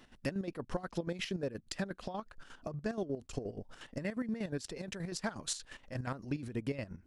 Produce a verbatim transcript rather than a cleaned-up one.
Then make a proclamation that at ten o'clock a bell will toll, and every man is to enter his house, and not leave it again.